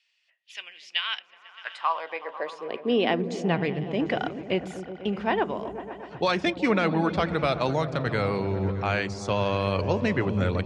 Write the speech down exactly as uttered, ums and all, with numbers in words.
someone who's not a taller, bigger person like me, I would just never even think of. It's incredible. Well, I think you and I, we were talking about a long time ago, I saw, well, maybe with the, like,